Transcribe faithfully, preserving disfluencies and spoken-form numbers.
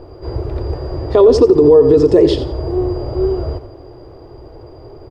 Hell, let's look at the word visitation.